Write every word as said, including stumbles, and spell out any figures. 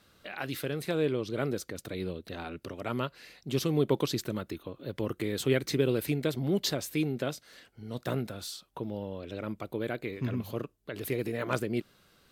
A diferencia de los grandes que has traído ya al programa, yo soy muy poco sistemático, eh, porque soy archivero de cintas, muchas cintas, no tantas como el gran Paco Vera, que, que mm. a lo mejor él decía que tenía más de mil.